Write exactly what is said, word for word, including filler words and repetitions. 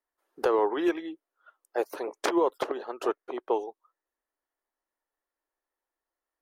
There were really, I think, two or three hundred people.